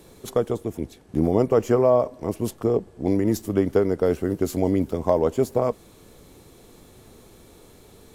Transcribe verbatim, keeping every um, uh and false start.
cu această funcție. Din momentul acela am spus că un ministru de interne care își permite să mă mintă în halul acesta